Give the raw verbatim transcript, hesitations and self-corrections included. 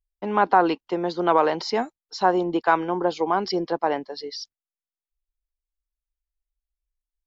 En metàl·lic té més d'una valència, s'ha d'indicar amb nombres romans i entre parèntesis.